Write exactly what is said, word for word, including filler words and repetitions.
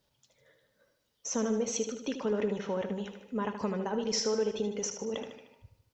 Sono ammessi tutti i colori uniformi, ma raccomandabili solo le tinte scure.